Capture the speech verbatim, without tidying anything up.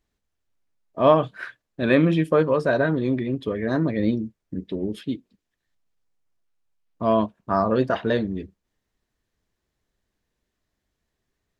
اه الام جي خمسة اه سعرها مليون جنيه، انتوا يا جدعان مجانين انتوا في. اه عربية احلام دي.